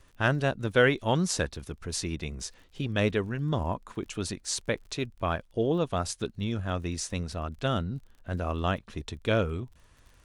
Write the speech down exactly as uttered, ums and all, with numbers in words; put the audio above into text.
and at the very onset of the proceedings he made a remark which was expected by all of us that knew how these things are done and are likely to go.